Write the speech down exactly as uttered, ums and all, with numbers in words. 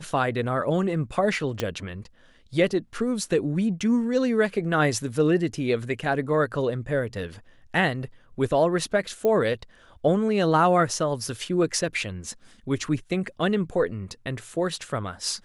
justified in our own impartial judgment, yet it proves that we do really recognize the validity of the categorical imperative, and, with all respect for it, only allow ourselves a few exceptions, which we think unimportant and forced from us,